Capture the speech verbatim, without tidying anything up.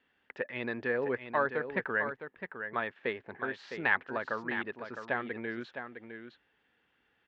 To Annandale with Annandale Arthur with Pickering. Arthur Pickering. My faith in her snapped like a reed at this astounding news.